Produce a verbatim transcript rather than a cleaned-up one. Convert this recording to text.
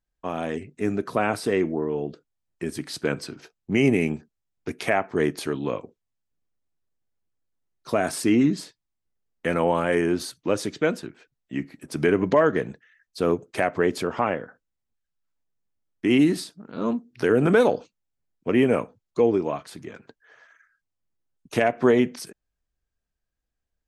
I, in the Class A world, is expensive, meaning the cap rates are low. Class C's, N O I is less expensive. You, it's a bit of a bargain, so cap rates are higher. B's, well, they're in the middle. What do you know? Goldilocks again. Cap rates